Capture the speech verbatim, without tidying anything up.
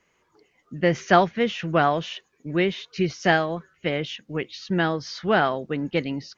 The selfish Welsh wish to sell fish which smells swell when getting squeezed.